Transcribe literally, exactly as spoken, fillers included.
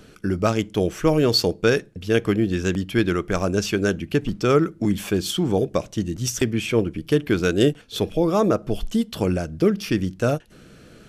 Le baryton Florian Sampey, bien connu des habitués de l'Opéra national du Capitole, où il fait souvent partie des distributions depuis quelques années, son programme a pour titre La Dolce Vita.